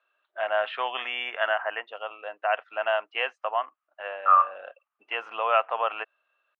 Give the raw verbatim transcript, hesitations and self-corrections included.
أنا شغلي أنا حاليًا شغال أنت عارف اللي أنا امتياز طبعًا، آه. آآ امتياز اللي هو يعتبر